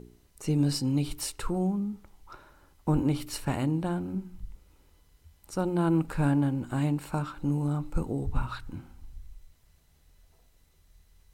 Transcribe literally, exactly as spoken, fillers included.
Sie müssen nichts tun und nichts verändern, sondern können einfach nur beobachten.